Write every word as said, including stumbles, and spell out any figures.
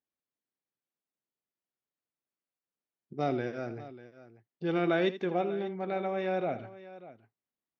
Dale, dale. Yo no la he visto, igual en bola la voy a ver ahora.